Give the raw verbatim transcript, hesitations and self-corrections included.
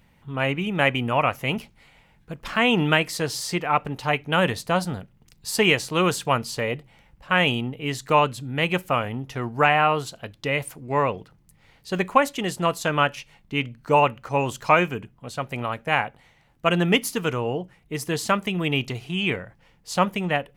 Maybe, maybe not, I think. But pain makes us sit up and take notice, doesn't it? C S Lewis once said, pain is God's megaphone to rouse a deaf world. So the question is not so much, did God cause COVID or something like that? But in the midst of it all, is there something we need to hear, something that